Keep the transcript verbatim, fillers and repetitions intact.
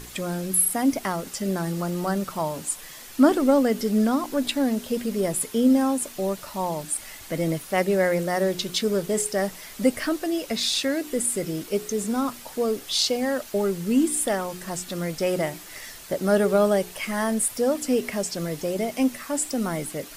drones sent out to nine one one calls. Motorola did not return K P B S emails or calls, but in a February letter to Chula Vista, the company assured the city it does not, quote, share or resell customer data, but Motorola can still take customer data and customize it